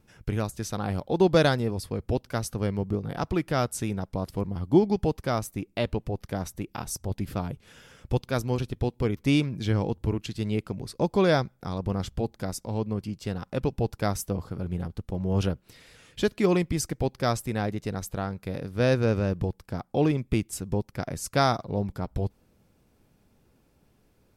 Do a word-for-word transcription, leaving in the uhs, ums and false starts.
Prihláste sa na jeho odoberanie vo svojej podcastovej mobilnej aplikácii na platformách Google Podcasty, Apple Podcasty a Spotify. Podcast môžete podporiť tým, že ho odporúčite niekomu z okolia alebo náš podcast ohodnotíte na Apple Podcastoch, veľmi nám to pomôže. Všetky olympijské podcasty nájdete na stránke w w w bodka olympic bodka es ka lomka pod